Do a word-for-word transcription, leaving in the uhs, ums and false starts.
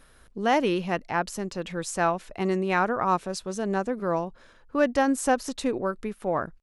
Letty had absented herself, and in the outer office was another girl who had done substitute work before.